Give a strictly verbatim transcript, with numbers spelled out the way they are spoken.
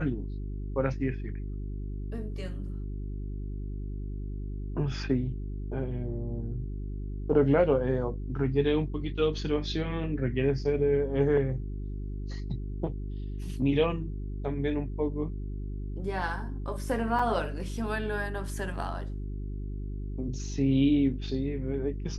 luz, por así decirlo. Entiendo. Sí. eh, pero claro, eh, requiere un poquito de observación, requiere ser eh, eh, mirón también un poco. Ya, observador, dejémoslo en observador. Sí, sí, hay que